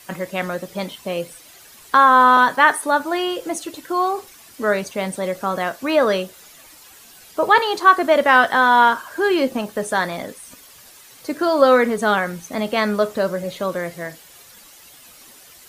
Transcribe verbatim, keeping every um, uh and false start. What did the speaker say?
on her camera with a pinched face. Ah, uh, that's lovely, Mister Takul, Rory's translator called out. Really? But why don't you talk a bit about, uh, who you think the sun is? Takul lowered his arms and again looked over his shoulder at her.